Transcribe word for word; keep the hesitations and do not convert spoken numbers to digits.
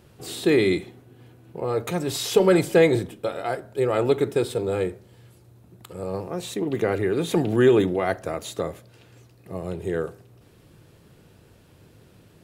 Let's see. Well, God, there's so many things. I, you know, I look at this and I, uh, let's see what we got here. There's some really whacked out stuff uh, in here.